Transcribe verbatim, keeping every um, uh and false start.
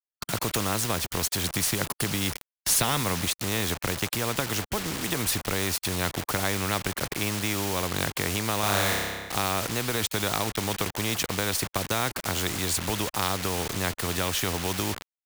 ako to nazvať proste, že ty si ako keby sám robíš, nie že preteky, ale tak, že poď, idem si prejsť nejakú krajinu, napríklad Indiu alebo nejaké Himalaje a nebereš teda auto, motorku, nič a bereš si padák a že ideš z bodu A do nejakého ďalšieho bodu